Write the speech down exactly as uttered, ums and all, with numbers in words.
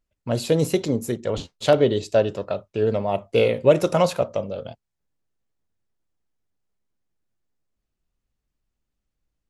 まあ、一緒に席についておしゃべりしたりとかっていうのもあって、割と楽しかったんだよね。